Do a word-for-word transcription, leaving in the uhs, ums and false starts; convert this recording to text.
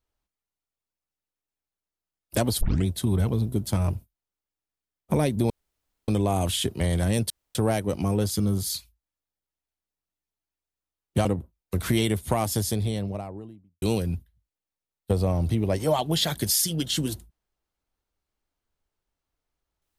That was for me too. That was a good time. I like doing the live shit, man. I interact with my listeners. Y'all the, the creative process in here and what I really be doing. Because um, people are like, yo, I wish I could see what you was